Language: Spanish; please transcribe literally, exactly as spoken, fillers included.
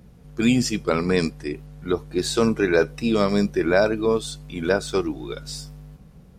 Principalmente los que son relativamente largos y las orugas.